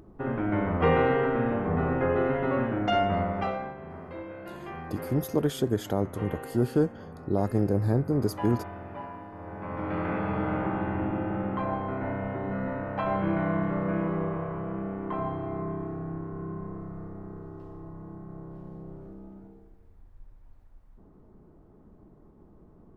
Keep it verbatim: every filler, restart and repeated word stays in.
Die künstlerische Gestaltung der Kirche lag in den Händen des Bildhauers